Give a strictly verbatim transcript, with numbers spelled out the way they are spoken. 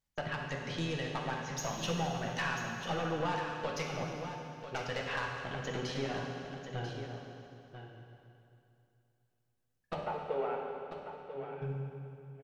จะทำเต็มที่เลยบางวันสิบสองชั่วโมงเลยทำเพราะเรารู้ว่าโปรเจกต์หมดเราจะได้พักเราจะได้เที่ยวเราจะได้เที่ยวต้องตั้งตัวต้องตั้งตัว